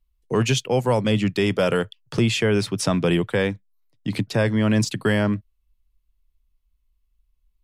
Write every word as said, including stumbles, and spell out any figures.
or just overall made your day better, please share this with somebody, okay? You can tag me on Instagram.